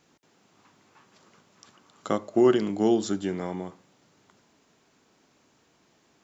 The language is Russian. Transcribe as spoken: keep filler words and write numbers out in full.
кокорин гол за динамо